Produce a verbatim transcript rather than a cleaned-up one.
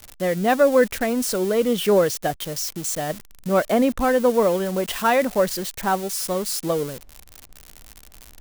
"There never were trains so late as yours, Duchess," he said, "nor any part of the world in which hired horses travel so slowly."